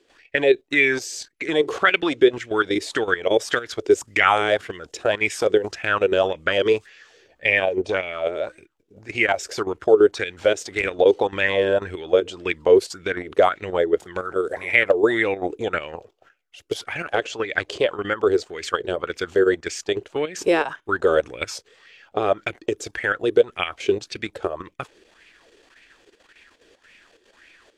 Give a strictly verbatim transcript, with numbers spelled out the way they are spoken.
And it is an incredibly binge-worthy story. It all starts with this guy from a tiny southern town in Alabama, and uh, he asks a reporter to investigate a local man who allegedly boasted that he'd gotten away with murder, and he had a real, you know, I don't actually, I can't remember his voice right now, but it's a very distinct voice. Yeah. Regardless. Um, it's apparently been optioned to become a